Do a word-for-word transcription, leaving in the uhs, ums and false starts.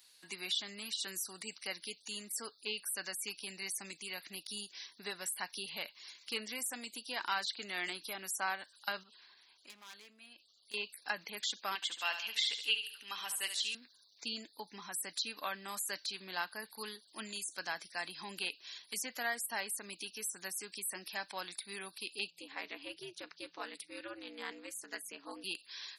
अधिवेशन ने संशोधित करके तीन सौ एक सदस्यीय केंद्रीय समिति रखने की व्यवस्था की है। केंद्रीय समिति के आज के निर्णय के अनुसार अब एमआलए में एक अध्यक्ष, पांच उपाध्यक्ष, एक महासचिव, तीन उप महासचिव और नौ सचिव मिलाकर कुल उन्नीस पदाधिकारी होंगे। इसी तरह स्थायी समिति के सदस्यों की संख्या पॉलिट ब्यूरो की एक तिहाई रहेगी, जबकि पॉलिट ब्यूरो निन्यानवे सदस्य होगी।